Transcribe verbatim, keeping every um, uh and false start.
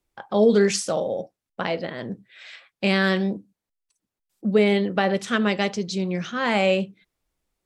older soul by then. And when, by the time I got to junior high,